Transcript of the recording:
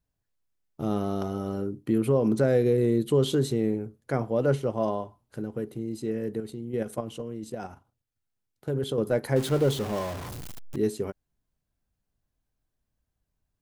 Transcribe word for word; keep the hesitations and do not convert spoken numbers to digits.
呃，比如说我们在做事情、干活的时候，可能会听一些流行音乐放松一下。特别是我在开车的时候，也喜欢。